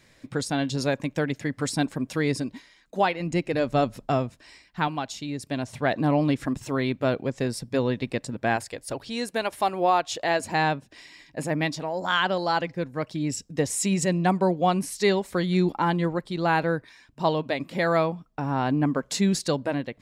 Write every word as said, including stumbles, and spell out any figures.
percentages. I think thirty-three percent from three isn't quite indicative of of how much he has been a threat, not only from three, but with his ability to get to the basket. So he has been a fun watch, as have, as I mentioned, a lot, a lot of good rookies this season. Number one still for you on your rookie ladder, Paolo Banchero. Uh, number two, still Benedict